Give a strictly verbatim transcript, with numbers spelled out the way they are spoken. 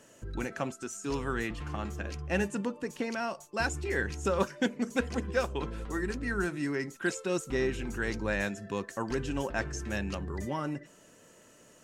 when it comes to Silver Age content. And it's a book that came out last year. So there we go. We're going to be reviewing Christos Gage and Greg Land's book, Original X-Men number one.